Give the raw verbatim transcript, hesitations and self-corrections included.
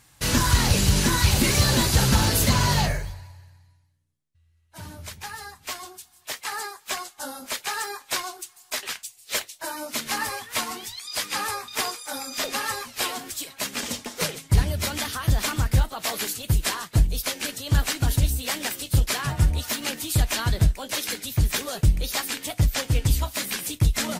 Ich lass die Kette funkeln, ich hoffe, sie sieht die Uhr.